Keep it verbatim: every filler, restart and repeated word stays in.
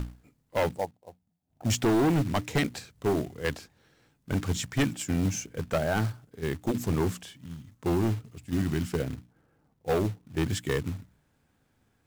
og, og, og blive stående markant på, at man principielt synes, at der er øh, god fornuft i både at styrke velfærden og lette skatten